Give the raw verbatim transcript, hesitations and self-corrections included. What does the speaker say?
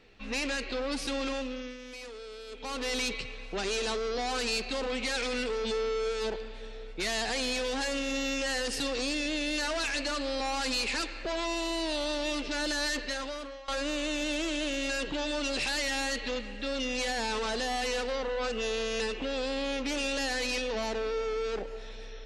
كذبت رسل من قبلك وإلى الله ترجع الأمور يا أيها الناس إن وعد الله حق فلا تغرنكم الحياة الدنيا ولا يغرنكم